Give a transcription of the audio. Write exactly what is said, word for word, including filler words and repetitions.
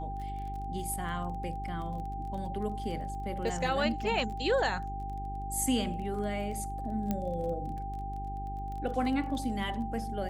guisado, pescado, como tú lo quieras. Pero ¿pescado la verdad, en qué? ¿En viuda? Sí, en viuda es como... Lo ponen a cocinar, pues lo